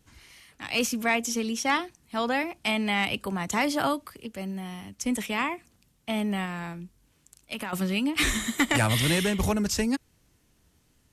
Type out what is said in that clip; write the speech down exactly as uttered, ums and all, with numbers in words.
Nou, A C Bright is Elisa, helder. En uh, ik kom uit Huizen ook. Ik ben uh, twintig jaar. En uh, ik hou van zingen. Ja, want wanneer ben je begonnen met zingen?